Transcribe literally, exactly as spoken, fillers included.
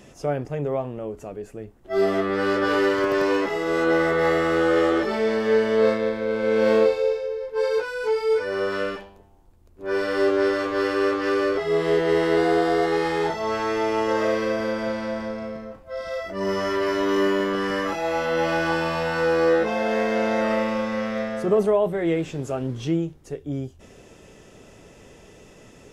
Sorry, I'm playing the wrong notes, obviously. So those are all variations on G to E